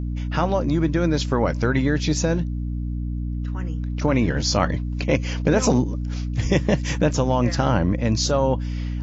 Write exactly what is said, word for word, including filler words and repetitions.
How long? You've been doing this for what, thirty years, you said? twenty. twenty years, sorry. Okay, but that's no. a, that's a long yeah. time. And so